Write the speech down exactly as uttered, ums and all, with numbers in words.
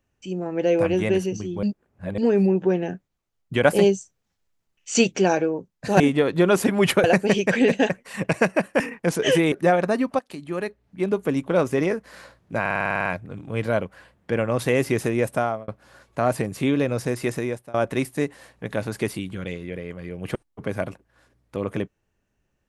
Sí, mamá, me la vi varias También es veces muy y buena. muy, muy buena. ¿Lloraste? Es, sí, claro, toda Y yo, yo no soy mucho. la película. Eso- Sí, la verdad, yo para que llore viendo películas o series, nah, muy raro. Pero no sé si ese día estaba, estaba sensible, no sé si ese día estaba triste. El caso es que sí, lloré, lloré, me dio mucho pesar todo lo que le